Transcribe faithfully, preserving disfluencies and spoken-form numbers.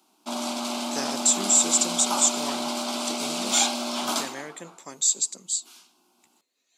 There are two systems of scoring: the English and the American point systems.